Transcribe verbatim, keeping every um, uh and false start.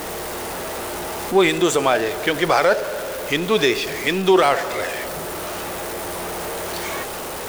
वो हिंदू समाज है, क्योंकि भारत हिंदू देश है, हिंदू राष्ट्र है।